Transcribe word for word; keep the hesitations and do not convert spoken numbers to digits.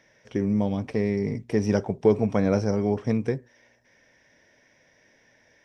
escribir a mi mamá que, que si la co- puedo acompañar a hacer algo urgente.